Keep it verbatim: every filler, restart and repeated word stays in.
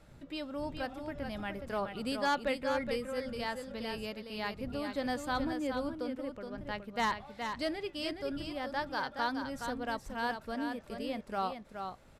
ಬಿಜೆಪಿಯವರು ಪ್ರತಿಭಟನೆ ಮಾಡಿದ್ರು. ಇದೀಗ ಪೆಟ್ರೋಲ್, ಡೀಸೆಲ್, ಗ್ಯಾಸ್ ಬೆಲೆ ಏರಿಕೆಯಾಗಿದ್ದು ಜನಸಾಮಾನ್ಯರು ತೊಂದರೆ ಪಡುವಂತಾಗಿದೆ. ಜನರಿಗೆ ತೊಂದರೆಯಾದಾಗ ಕಾಂಗ್ರೆಸ್ ಅವರ ಪರ ಧ್ವನಿ ಎತ್ತಿದೆ ಎಂದರು.